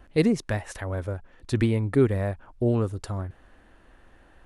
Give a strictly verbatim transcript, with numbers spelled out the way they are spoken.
It is best, however, to be in good air all of the time.